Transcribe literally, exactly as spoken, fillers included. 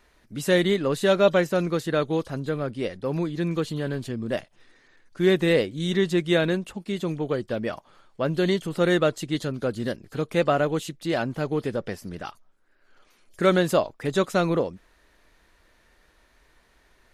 미사일이 러시아가 발사한 것이라고 단정하기에 너무 이른 것이냐는 질문에 그에 대해 이의를 제기하는 초기 정보가 있다며 완전히 조사를 마치기 전까지는 그렇게 말하고 싶지 않다고 대답했습니다. 그러면서 궤적상으로